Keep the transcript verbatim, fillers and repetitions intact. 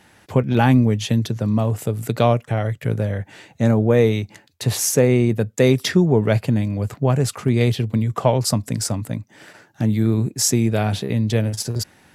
put language into the mouth of the God character there in a way to say that they too were reckoning with what is created when you call something something. And you see that in Genesis